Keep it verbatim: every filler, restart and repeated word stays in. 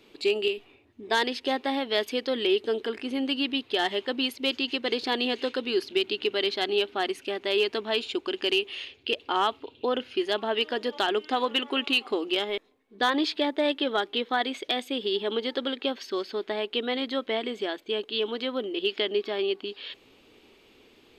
पूछेंगे। दानिश कहता है वैसे तो लेक अंकल की ज़िंदगी भी क्या है, कभी इस बेटी की परेशानी है तो कभी उस बेटी की परेशानी है। फारिस कहता है ये तो भाई शुक्र करे कि आप और फिज़ा भाभी का जो ताल्लुक था वो बिल्कुल ठीक हो गया है। दानिश कहता है कि वाकई फारिस ऐसे ही है, मुझे तो बल्कि अफसोस होता है कि मैंने जो पहले ज़्यादतियाँ की है मुझे वो नहीं करनी चाहिए थी।